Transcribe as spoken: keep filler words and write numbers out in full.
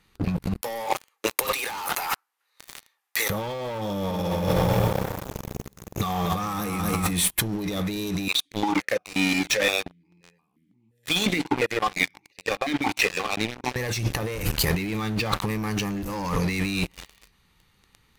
un po', un po' tirata, però no, vai, vai, studia, vedi, sporcati, cioè vivi come prima che cioè, devi andare nella città vecchia, devi mangiare come mangiano loro, devi